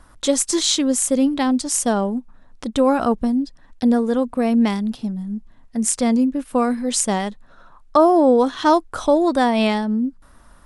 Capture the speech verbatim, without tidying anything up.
Just as she was sitting down to sew, the door opened, and a little gray man came in, and standing before her said, "Oh, how cold I am!"